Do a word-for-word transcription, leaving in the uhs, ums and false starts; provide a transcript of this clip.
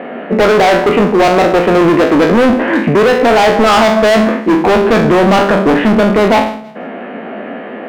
important direct question, one mark question will be get. That means direct right now I have said equals to two mark का question बनतेगा.